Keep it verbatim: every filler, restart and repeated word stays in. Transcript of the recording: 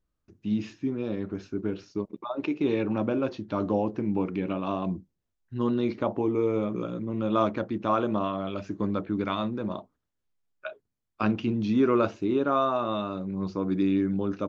Tantissime queste persone, ma anche che era una bella città, Gothenburg era la, non il capol, non la capitale, ma la seconda più grande, ma eh, anche in giro la sera, non so, vedi molta